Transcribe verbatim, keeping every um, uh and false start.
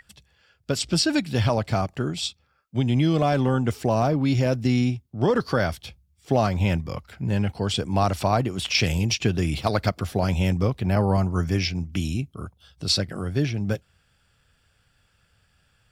But specific to helicopters, when you and I learned to fly, we had the Rotorcraft Flying Handbook. And then, of course, it modified. It was changed to the Helicopter Flying Handbook. And now we're on revision B, or the second revision. But